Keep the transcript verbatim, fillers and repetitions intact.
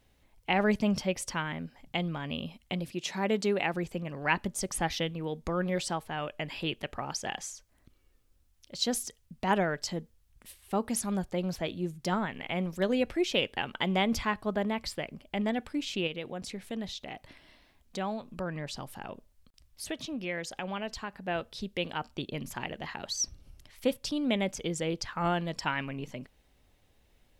Everything takes time and money, and if you try to do everything in rapid succession, you will burn yourself out and hate the process. It's just better to focus on the things that you've done and really appreciate them, and then tackle the next thing, and then appreciate it once you're finished it. Don't burn yourself out. Switching gears, I want to talk about keeping up the inside of the house. fifteen minutes is a ton of time when you think.